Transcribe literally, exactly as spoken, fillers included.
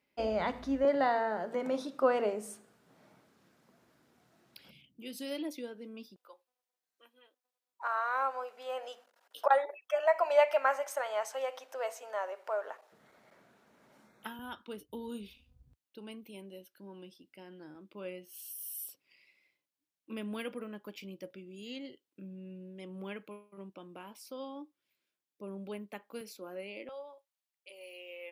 Eh, aquí de la de México eres? Yo soy de la Ciudad de México. Ujú. Ah, muy bien. ¿Y cuál, qué es la comida que más extrañas? Soy aquí tu vecina de Puebla. Ah, pues, uy, tú me entiendes como mexicana, pues me muero por una cochinita pibil, mm, me muero por un pambazo, por un buen taco de suadero,